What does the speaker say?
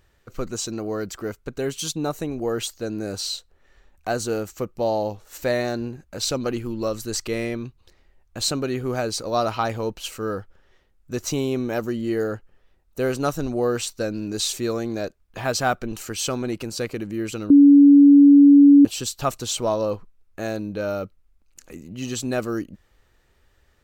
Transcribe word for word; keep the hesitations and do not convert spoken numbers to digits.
put this into words, Griff, but there's just nothing worse than this as a football fan, as somebody who loves this game, as somebody who has a lot of high hopes for the team every year. There is nothing worse than this feeling that has happened for so many consecutive years in a It's just tough to swallow, and uh, you just never...